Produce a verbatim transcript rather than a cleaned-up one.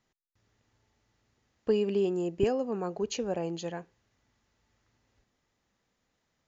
появление белого могучего рейнджера